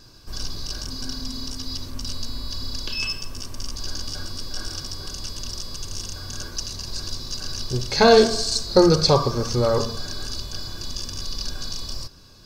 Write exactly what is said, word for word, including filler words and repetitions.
Okay, and the top of the throat.